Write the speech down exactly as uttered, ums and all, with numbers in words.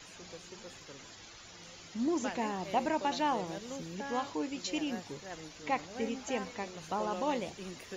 Супер, супер, супер. Музыка, vale, добро пожаловать на неплохую вечеринку, как перед тем, как в балаболе.